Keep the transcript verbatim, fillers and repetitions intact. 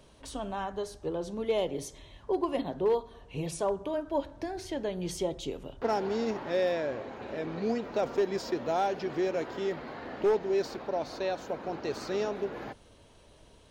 pelas mulheres. O governador ressaltou a importância da iniciativa. Para mim é, é muita felicidade ver aqui todo esse processo acontecendo.